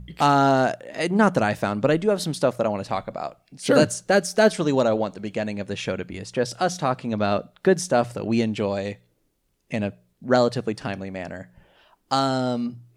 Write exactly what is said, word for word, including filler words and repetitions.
Uh, not that I found, but I do have some stuff that I want to talk about. So sure. that's that's that's really what I want the beginning of the show to be. It's just us talking about good stuff that we enjoy in a relatively timely manner. Um,